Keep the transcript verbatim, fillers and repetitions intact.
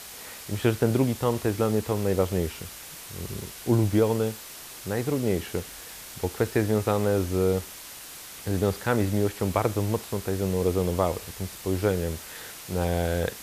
I myślę, że ten drugi tom to jest dla mnie tom najważniejszy. Ulubiony, najtrudniejszy, bo kwestie związane z związkami, z miłością bardzo mocno tutaj ze mną rezonowały, takim spojrzeniem